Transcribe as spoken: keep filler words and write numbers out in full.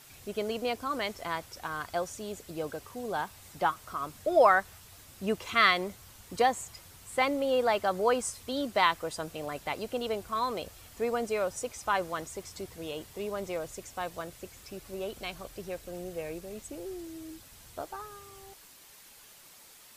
You can leave me a comment at uh, elsies yoga kula dot com, or you can just send me like a voice feedback or something like that. You can even call me, three one zero, six five one, six two three eight, three one zero, six five one, six two three eight, and I hope to hear from you very, very soon. Bye-bye.